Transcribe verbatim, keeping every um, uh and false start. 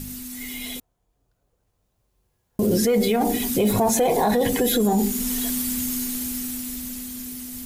Nous aidions les Français à rire plus souvent.